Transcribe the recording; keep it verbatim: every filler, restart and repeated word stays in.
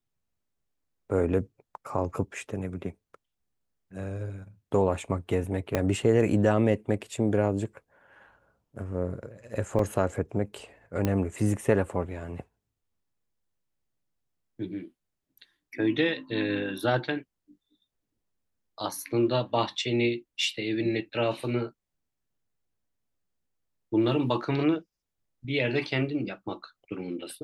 Böyle kalkıp işte ne bileyim e, dolaşmak, gezmek yani bir şeyleri idame etmek için birazcık e, efor sarf etmek önemli. Fiziksel efor yani. Hı hı. Köyde e, zaten aslında bahçeni, işte evinin etrafını, bunların bakımını bir yerde kendin yapmak durumundasın.